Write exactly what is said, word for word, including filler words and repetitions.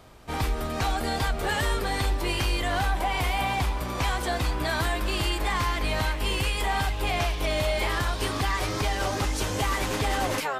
모든 아픔은 필요해. 여전히 널 기다려 이렇게. Now you gotta know what you gotta know.